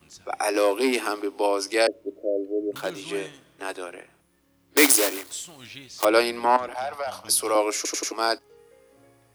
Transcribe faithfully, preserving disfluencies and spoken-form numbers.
و علاقه‌ای هم به بازگشت به کالبد خدیجه نداره. بگذاریم. حالا این مار هر وقت به سراغش اومد